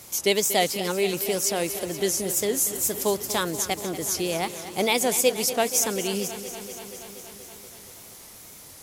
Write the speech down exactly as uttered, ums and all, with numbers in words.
It's devastating. I really feel sorry for the businesses. It's the fourth time it's happened this year. And as I said, we spoke to somebody who's